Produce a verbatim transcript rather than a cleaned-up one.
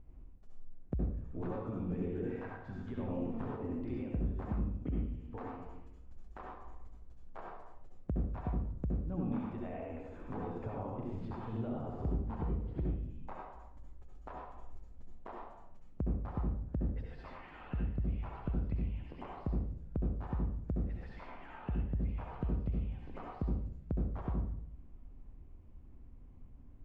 Welcome, baby. Just get on the floor and dance to this beat, boy. No need to ask what it's called. It's just philosophy.